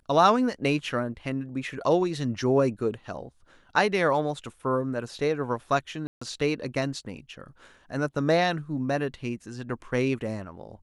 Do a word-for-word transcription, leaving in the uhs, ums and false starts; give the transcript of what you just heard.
Allowing that nature intended we should always enjoy good health, I dare almost affirm that a state of reflection is a state against nature, and that the man who meditates is a depraved animal.